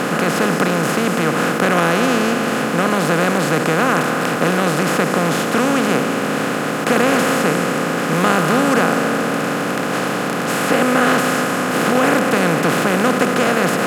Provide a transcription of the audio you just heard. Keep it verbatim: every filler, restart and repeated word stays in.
que es el principio, pero ahí no nos debemos de quedar. Él nos dice: construye, crece, madura, sé más fuerte en tu fe, no te quedes